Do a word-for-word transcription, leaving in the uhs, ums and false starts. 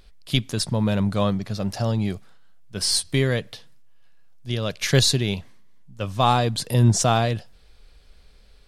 keep this momentum going, because I'm telling you, the spirit, the electricity, the vibes inside,